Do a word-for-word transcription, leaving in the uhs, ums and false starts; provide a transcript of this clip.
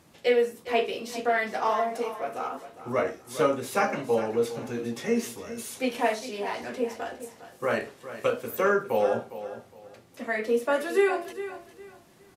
It was piping. She burned all her taste buds off. Right. So the second bowl was completely tasteless. Because she had no taste buds. Right. But the third bowl, her taste buds were due.